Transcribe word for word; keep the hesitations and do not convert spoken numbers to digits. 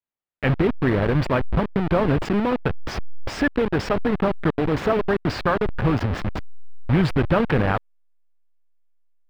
and bakery items like pumpkin donuts and muffins. Sip into something comfortable to celebrate the start of cozy season. Use the Dunkin' app